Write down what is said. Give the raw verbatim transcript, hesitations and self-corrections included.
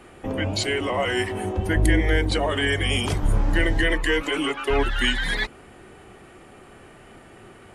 पिछे लाए ते किन्ने चारे नहीं गिन गिन के दिल तोड़ती